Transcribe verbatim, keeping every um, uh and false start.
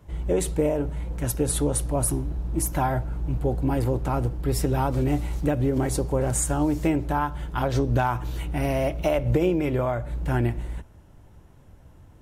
Eu espero que as pessoas possam estar um pouco mais voltado para esse lado, né, de abrir mais seu coração e tentar ajudar. É, é bem melhor, Tânia.